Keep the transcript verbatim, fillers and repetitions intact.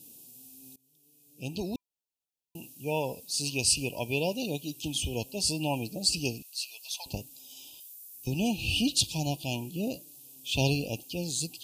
Endi u yo sizga sigir olib beradi yoki ikkinchi suratda siz nomingizdan sigir sigirni sotadi. Buni hech qanaqangi shariatga zid